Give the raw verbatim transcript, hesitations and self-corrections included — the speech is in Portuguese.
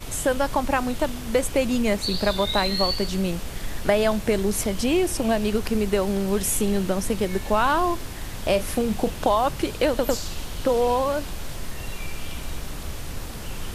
começando a comprar muita besteirinha, assim, pra botar em volta de mim. Daí é um pelúcia disso, um amigo que me deu um ursinho não sei o que do qual, é Funko Pop, eu tô...